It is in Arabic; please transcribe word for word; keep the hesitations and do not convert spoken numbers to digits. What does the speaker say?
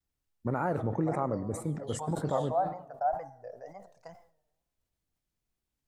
ما انا عارف، ما كل ده اتعمل، بس انت بس ده ممكن تعمل. موضوع ان انت تعمل، لان انت بتتكلم